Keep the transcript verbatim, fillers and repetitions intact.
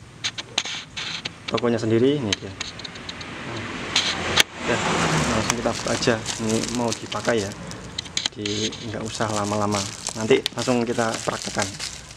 tokonya sendiri. Ini dia. Ya, langsung kita buka aja. Ini mau dipakai ya, di nggak usah lama-lama, nanti langsung kita praktekkan.